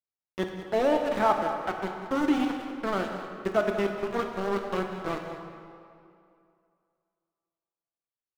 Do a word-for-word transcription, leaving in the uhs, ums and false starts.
It all that happened after thirty years time is that they made more and more fun.